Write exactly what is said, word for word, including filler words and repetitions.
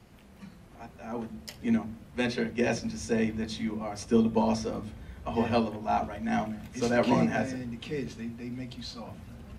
I, I would, you know, venture a guess and just say that you are still the boss of a whole hell of a lot right now. So it's that run has the kids. They they make you soft.